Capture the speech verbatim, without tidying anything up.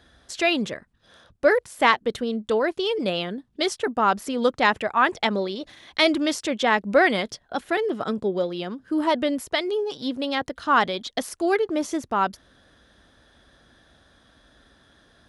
Stranger. Bert sat between Dorothy and Nan. Mister Bobbsey looked after Aunt Emily, and Mister Jack Burnett, a friend of Uncle William, who had been spending the evening at the cottage, escorted Missus Bobbsey.